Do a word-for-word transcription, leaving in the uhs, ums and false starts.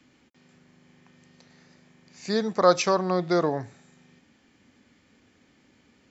фильм про черную дыру